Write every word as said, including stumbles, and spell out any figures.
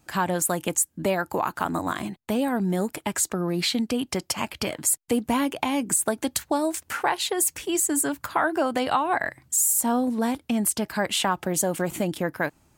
avocados like it's their guac on the line. They are milk expiration date detectives. They bag eggs like the twelve precious pieces of cargo they are. So let Instacart shoppers overthink your groceries